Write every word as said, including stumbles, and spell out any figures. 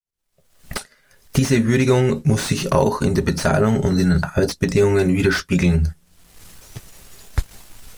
Diese Würdigung muss sich auch in der Bezahlung und in den Arbeitsbedingungen widerspiegeln.